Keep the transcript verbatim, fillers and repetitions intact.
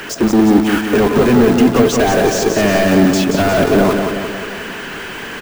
to, you know, put in a depot status and, uh, you know,